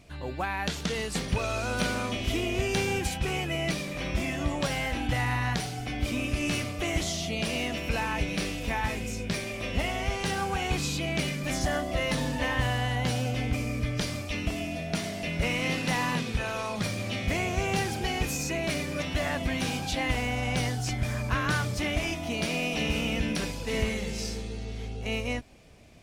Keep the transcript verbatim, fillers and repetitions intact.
Why's this world keep spinning? You and I keep fishing, flying kites, and wishing for something nice. And I know there's missing with every chance I'm taking, but this is